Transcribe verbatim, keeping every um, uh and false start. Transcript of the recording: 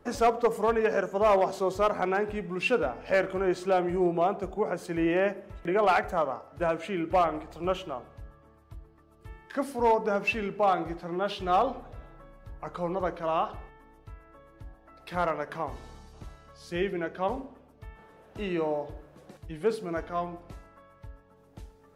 xisaabta furan iyo xirfadaha wax soo saar xanaankii bulshada xeerkuna islaam yuhu maanta ku xasiliyee dhiga lacagtaada Dahabshiil Bank International ka furo Dahabshiil Bank International akoonnada kala current account saving account iyo investment account